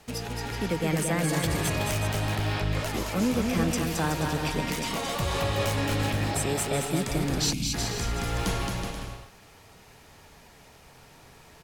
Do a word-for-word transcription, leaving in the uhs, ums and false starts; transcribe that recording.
wie du gerne sein möchtest. Die unbekannte Farbe, die klickt. Sie ist erbietend.